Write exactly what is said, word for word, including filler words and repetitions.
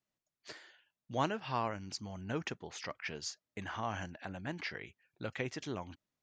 One of Haren's more notable structures is Haren Elementary, located along